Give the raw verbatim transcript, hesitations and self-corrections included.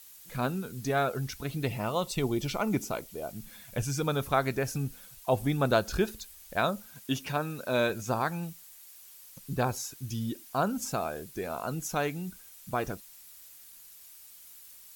kann der entsprechende Herr theoretisch angezeigt werden. Es ist immer eine Frage dessen, auf wen man da trifft. Ja? Ich kann äh, sagen, dass die Anzahl der Anzeigen weiter